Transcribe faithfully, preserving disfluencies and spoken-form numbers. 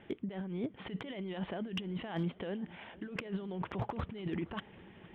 dernier, c'était l'anniversaire de Jennifer Aniston, l'occasion donc pour Courtney de lui parler